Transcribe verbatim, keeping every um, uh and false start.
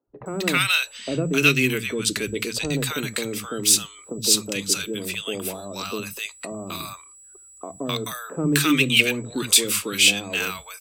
Kind of, I thought the, I thought the interview was good because it, it kind of confirmed some some things I've been feeling for a while, and I think um, are coming even more into fruition now with